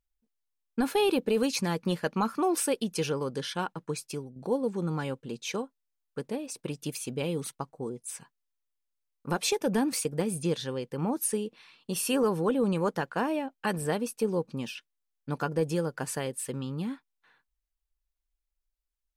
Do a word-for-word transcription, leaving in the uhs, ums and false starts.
Но Фейри привычно от них отмахнулся и, тяжело дыша, опустил голову на мое плечо, пытаясь прийти в себя и успокоиться. Вообще-то Дан всегда сдерживает эмоции, и сила воли у него такая, от зависти лопнешь. Но когда дело касается меня...